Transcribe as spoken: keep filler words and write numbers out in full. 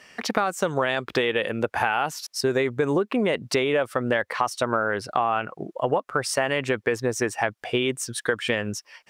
talked about some ramp data in the past. So they've been looking at data from their customers on what percentage of businesses have paid subscriptions